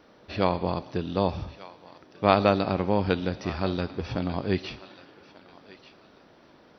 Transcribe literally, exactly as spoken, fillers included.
یا ابا عبدالله و علی الارواح التي حلت بفنائک